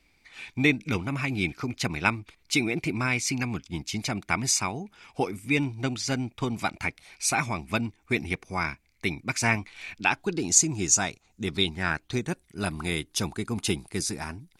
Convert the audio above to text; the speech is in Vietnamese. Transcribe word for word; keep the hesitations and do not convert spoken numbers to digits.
Nên đầu năm hai nghìn không trăm mười lăm, chị Nguyễn Thị Mai sinh năm một nghìn chín trăm tám mươi sáu, hội viên nông dân thôn Vạn Thạch, xã Hoàng Vân, huyện Hiệp Hòa, tỉnh Bắc Giang, đã quyết định xin nghỉ dạy để về nhà thuê đất làm nghề trồng cây công trình, cây dự án.